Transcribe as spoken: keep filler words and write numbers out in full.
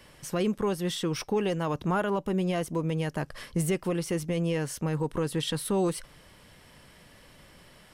сваім прозвішчы ў школе нават марыла памяняць, бо мяне так здзекаваліся з мяне з майго прозвішча Соус.